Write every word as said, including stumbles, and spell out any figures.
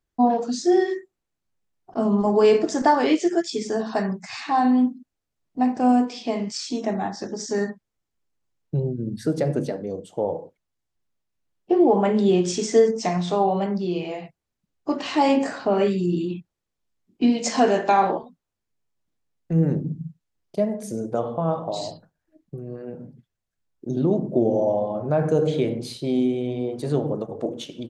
哦，可是，嗯，我也不知道，因为这个其实很看那个天气的嘛，是不是？嗯，是这样子讲没有错。因为我们也其实讲说，我们也不太可以预测得到。嗯，这样子的话哦，嗯，如果那个天气就是我们如果不去一